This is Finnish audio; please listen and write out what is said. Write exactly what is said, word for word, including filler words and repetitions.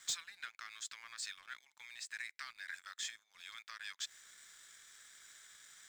Osan Lindan kannustamana silloinen ulkoministeri Tanner hyväksyi Vuolijoen tarjouksen.